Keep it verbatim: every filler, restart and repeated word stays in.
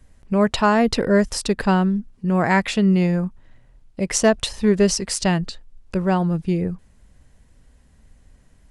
nor tied to earths to come, nor action new, except through this extent, the realm of you.